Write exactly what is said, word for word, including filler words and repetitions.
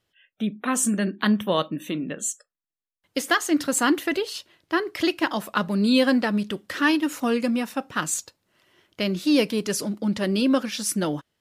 die passenden Antworten findest. Ist das interessant für dich? Dann klicke auf Abonnieren, damit du keine Folge mehr verpasst. Denn hier geht es um unternehmerisches Know-how.